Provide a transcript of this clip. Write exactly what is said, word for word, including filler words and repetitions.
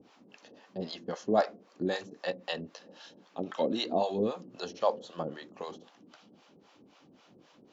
And if your flight lands at an ungodly hour, the shops might be closed.